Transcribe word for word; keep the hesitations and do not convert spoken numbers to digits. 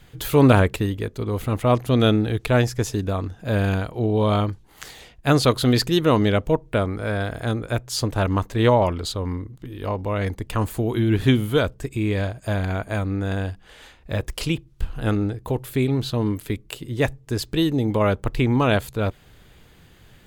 från det här kriget och då framförallt från den ukrainska sidan. Eh, och en sak som vi skriver om i rapporten, eh, en, ett sånt här material som jag bara inte kan få ur huvudet är eh, en, eh, ett klipp, en kortfilm som fick jättespridning bara ett par timmar efter att